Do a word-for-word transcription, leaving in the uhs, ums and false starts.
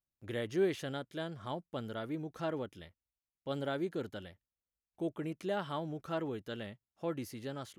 ग्रॅज्युएशनांतल्यान हांव पंदरावी मुखार वतलें. पंदरावी करतलें. कोंकणींतल्या हांव मुखार वयतलें, हो डिसिजन आसलो.